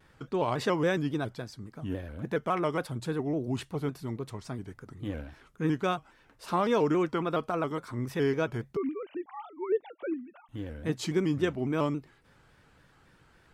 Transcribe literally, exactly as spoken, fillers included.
또 아시아 외환 위기 났지 않습니까? 예. 그때 달러가 전체적으로 오십 퍼센트 정도 절상이 됐거든요. 예. 그러니까 상황이 어려울 때마다 달러가 강세가 됐던. 예. 지금 이제 보면